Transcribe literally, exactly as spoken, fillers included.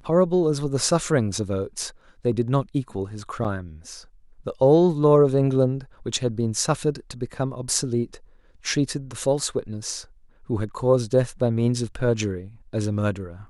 Horrible as were the sufferings of Oates, they did not equal his crimes. The old law of England, which had been suffered to become obsolete, treated the false witness, who had caused death by means of perjury, as a murderer.